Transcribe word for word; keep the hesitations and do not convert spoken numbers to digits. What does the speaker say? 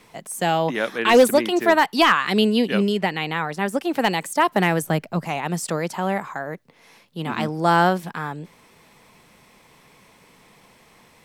So yep, I was looking for that. Yeah. I mean, you, yep. you need that nine hours. And I was looking for the next step and I was like, okay, I'm a storyteller at heart. You know, mm-hmm. I love, um,